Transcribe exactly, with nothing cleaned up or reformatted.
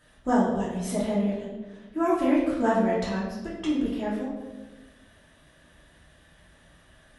"Well, Bunny," said Henrietta, "you are very clever at times, but do be careful.